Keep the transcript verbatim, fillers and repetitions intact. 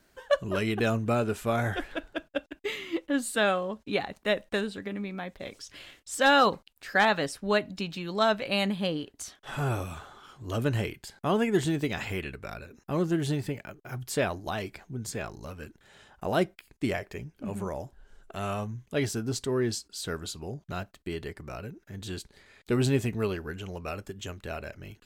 Lay you down by the fire. So, yeah, that those are going to be my picks. So, Travis, what did you love and hate? Love and hate. I don't think there's anything I hated about it. I don't think there's anything I, I would say I like. I wouldn't say I love it. I like the acting mm-hmm. overall. Um, like I said, the story is serviceable, not to be a dick about it. And just, there wasn't anything really original about it that jumped out at me.